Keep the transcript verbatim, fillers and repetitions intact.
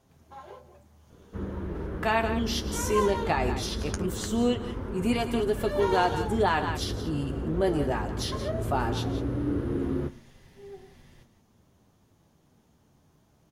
Carlos Sena Caires é professor e diretor da Faculdade de Artes e Humanidades, F A S.